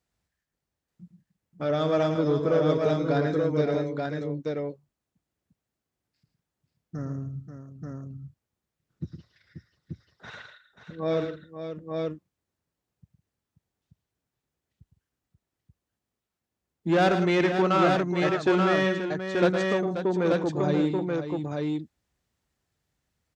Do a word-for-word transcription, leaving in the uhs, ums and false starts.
आराम आराम से सोते रहो, आराम गाने सुनते रहो, गाने सुनते रहो। और और और यार मेरे को ना यार मेरे को ना एक्चुअल में तो मेरे को भाई तो मेरे को भाई